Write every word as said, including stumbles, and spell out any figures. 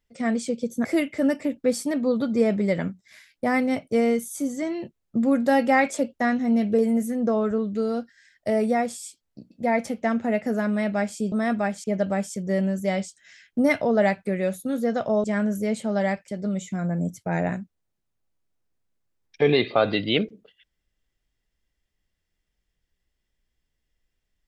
kendi şirketine kırkını kırk beşini buldu diyebilirim. Yani e, sizin burada gerçekten hani belinizin doğrulduğu e, yaş, gerçekten para kazanmaya başlamaya baş ya da başladığınız yaş ne olarak görüyorsunuz ya da olacağınız yaş olarak cadı mı şu andan itibaren? Şöyle ifade edeyim.